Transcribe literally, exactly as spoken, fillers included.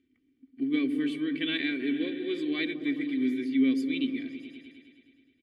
Well, first, can I? Uh, what was? Why did they think it was this U L Sweeney guy?